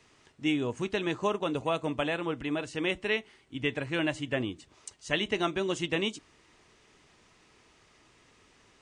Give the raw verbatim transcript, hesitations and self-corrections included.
Digo, fuiste el mejor cuando jugabas con Palermo el primer semestre y te trajeron a Zitanich. Saliste campeón con Zitanich